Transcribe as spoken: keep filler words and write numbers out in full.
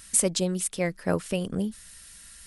said Jimmy Scarecrow faintly.